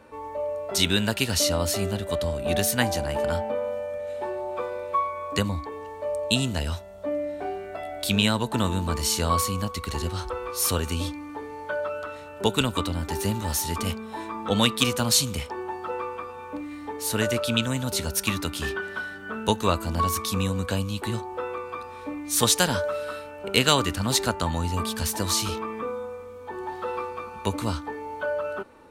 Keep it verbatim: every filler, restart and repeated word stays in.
自分だけが幸せになることを許せないんじゃないかな。でも、いいんだよ。君は僕の分まで幸せになってくれれば、それでいい。僕のことなんて全部忘れて、思いっきり楽しんで。それで君の命が尽きるとき、僕は必ず君を迎えに行くよ。そしたら、笑顔で楽しかった思い出を聞かせてほしい。僕は、